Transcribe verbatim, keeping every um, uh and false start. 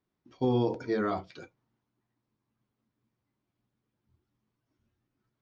poor hereafter.